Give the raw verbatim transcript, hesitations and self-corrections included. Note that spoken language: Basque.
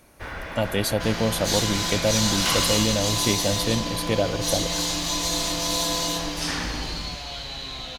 Atez ateko zabor bilketaren bultzatzaile nagusia izan zen ezker abertzalea.